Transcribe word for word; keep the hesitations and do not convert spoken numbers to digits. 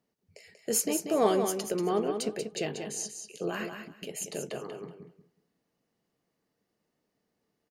The snake belongs to the monotypic genus Elachistodon.